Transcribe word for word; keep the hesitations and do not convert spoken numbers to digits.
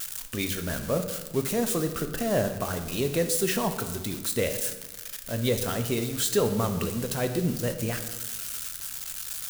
Please remember, were carefully prepared by me against the shock of the Duke's death, and yet I hear you still mumbling that I didn't let the act...